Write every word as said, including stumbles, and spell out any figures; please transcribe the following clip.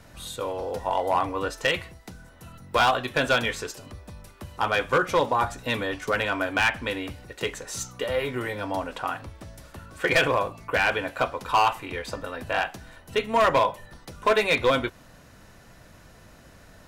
So how long will this take? Well, it depends on your system. On my VirtualBox image running on my Mac Mini, it takes a staggering amount of time. Forget about grabbing a cup of coffee or something like that. Think more about putting it going